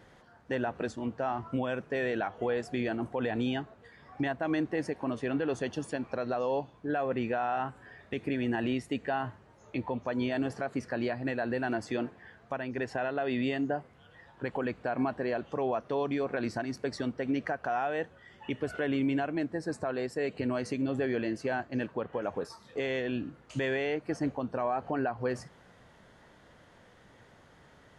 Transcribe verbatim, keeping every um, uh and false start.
de la presunta muerte de la juez Viviana Polianía. Inmediatamente se conocieron de los hechos, se trasladó la brigada de criminalística en compañía de nuestra Fiscalía General de la Nación para ingresar a la vivienda, recolectar material probatorio, realizar inspección técnica a cadáver y pues preliminarmente se establece de que no hay signos de violencia en el cuerpo de la juez. El bebé que se encontraba con la juez